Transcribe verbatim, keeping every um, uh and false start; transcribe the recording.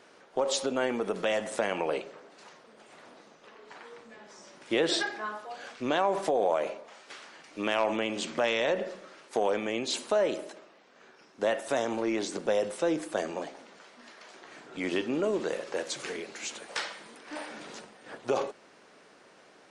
What's the name of the bad family? Yes? Malfoy. Mal means bad. Foy means faith. That family is the bad faith family. You didn't know that. That's very interesting. The